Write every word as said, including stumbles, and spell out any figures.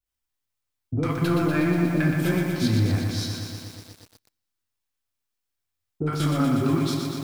Doktor Lane empfängt Sie jetzt. Dazu man benutzt